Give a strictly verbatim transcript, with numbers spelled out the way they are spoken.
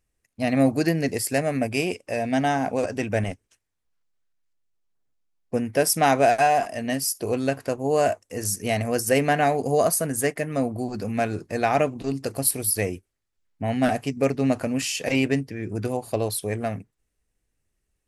يعني موجود ان الاسلام لما جه آه، منع وأد البنات. كنت اسمع بقى ناس تقول لك طب هو إز يعني هو ازاي منعه، هو اصلا ازاي كان موجود، امال العرب دول تكاثروا ازاي؟ ما هم اكيد برضو ما كانوش اي بنت بيودوها وخلاص، والا